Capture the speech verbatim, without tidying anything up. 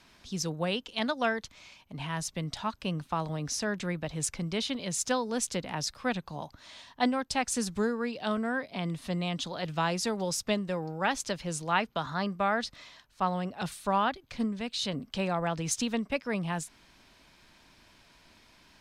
He's awake and alert and has been talking following surgery, but his condition is still listed as critical. A North Texas brewery owner and financial advisor will spend the rest of his life behind bars following a fraud conviction. K R L D Stephen Pickering has